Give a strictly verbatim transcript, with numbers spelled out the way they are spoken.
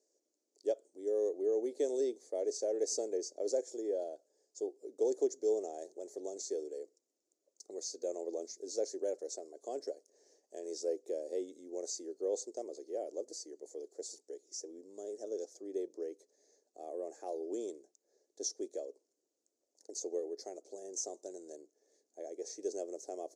Yep, we are we are a weekend league, Friday, Saturday, Sundays. I was actually, uh, so goalie coach Bill and I went for lunch the other day, and we're sitting down over lunch. This is actually right after I signed my contract. And he's like, uh, hey, you want to see your girl sometime? I was like, yeah, I'd love to see her before the Christmas break. He said, we might have like a three-day break uh, around Halloween to squeak out. And so we're we're trying to plan something, and then I, I guess she doesn't have enough time off